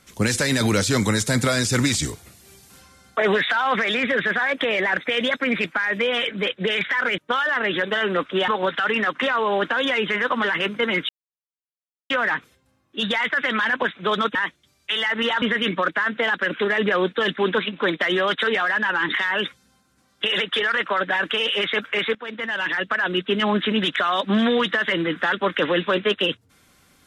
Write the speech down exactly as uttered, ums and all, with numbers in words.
con esta inauguración, con esta entrada en servicio? Pues Gustavo, feliz. Usted sabe que la arteria principal de, de, de esta toda la región de la Orinoquía, Bogotá, Orinoquía, Bogotá, Villavicencio, como la gente menciona. Y ya esta semana, pues, dos notas. En la vía es importante la apertura del viaducto del punto cincuenta y ocho y ahora Naranjal. Que le quiero recordar que ese ese puente Naranjal para mí tiene un significado muy trascendental porque fue el puente que